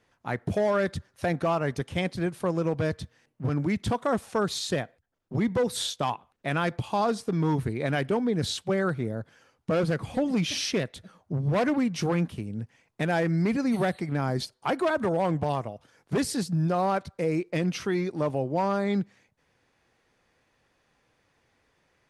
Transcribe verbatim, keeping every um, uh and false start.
I pour it. Thank God I decanted it for a little bit. When we took our first sip, we both stopped. And I paused the movie, and I don't mean to swear here, but I was like, holy shit, what are we drinking? And I immediately recognized I grabbed the wrong bottle. This is not a entry-level wine.